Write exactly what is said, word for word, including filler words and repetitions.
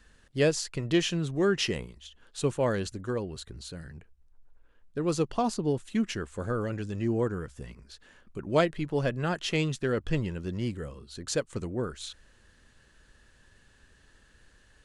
Yes, conditions were changed, so far as the girl was concerned. There was a possible future for her under the new order of things, but white people had not changed their opinion of the Negroes, except for the worse.